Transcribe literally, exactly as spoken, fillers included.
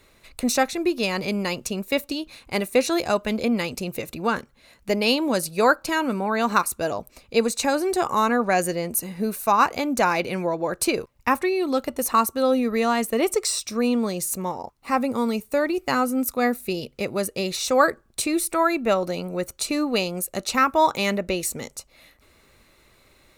Construction began in nineteen fifty and officially opened in nineteen fifty-one. The name was Yorktown Memorial Hospital. It was chosen to honor residents who fought and died in World War Two. After you look at this hospital, you realize that it's extremely small. Having only thirty thousand square feet, it was a short two-story building with two wings, a chapel, and a basement.